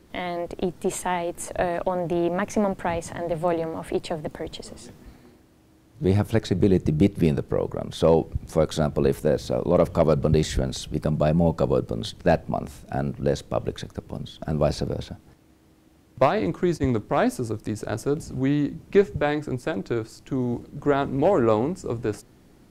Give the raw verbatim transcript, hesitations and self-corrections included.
and it decides uh, on the maximum price and the volume of each of the purchases. We have flexibility between the programs. So, for example, if there's a lot of covered bond issuance, we can buy more covered bonds that month and less public sector bonds, and vice versa. By increasing the prices of these assets, we give banks incentives to grant more loans of this.